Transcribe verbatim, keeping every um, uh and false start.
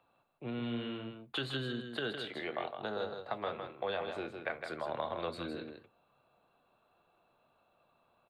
嗯，就是这几个月吧，那个他们我养的是两只猫，然后他们都是